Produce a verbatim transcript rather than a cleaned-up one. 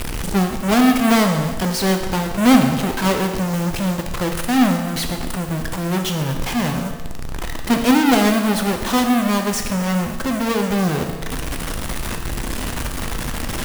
The one commandment observed by many who outwardly maintain the profound respect for the original parent, that any man who is worth having how this commandment could be obeyed.